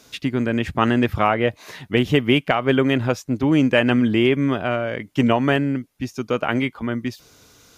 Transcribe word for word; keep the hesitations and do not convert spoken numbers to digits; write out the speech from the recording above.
und eine spannende Frage. Welche Weggabelungen hast denn du in deinem Leben äh, genommen, bis du dort angekommen bist,